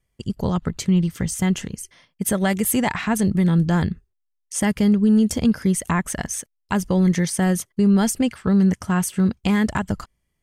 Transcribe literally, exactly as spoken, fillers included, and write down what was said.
equal opportunity for centuries. It's a legacy that hasn't been undone. Second, we need to increase access. As Bollinger says, we must make room in the classroom and at the